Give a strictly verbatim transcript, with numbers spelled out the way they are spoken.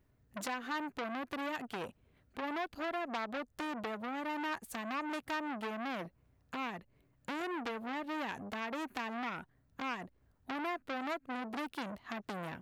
ᱡᱟᱦᱟᱱ ᱯᱚᱱᱚᱛ ᱨᱮᱭᱟᱜ ᱜᱮ ᱯᱚᱱᱚᱛ ᱦᱚᱨᱟ ᱵᱟᱵᱚᱫ ᱛᱮ ᱵᱮᱣᱦᱟᱨᱟᱱᱟᱜ ᱥᱟᱱᱟᱢ ᱞᱮᱠᱟᱱ ᱜᱮᱢᱮᱨ ᱟᱨ ᱟᱹᱱ ᱵᱮᱣᱦᱟᱨ ᱨᱮᱭᱟᱜ ᱫᱟᱲᱮ ᱛᱟᱞᱢᱟ ᱟᱨ ᱚᱱᱟ ᱯᱚᱱᱚᱛ ᱢᱩᱫᱽᱨᱮ ᱠᱤᱱ ᱦᱟᱹᱴᱤᱧᱟ ᱾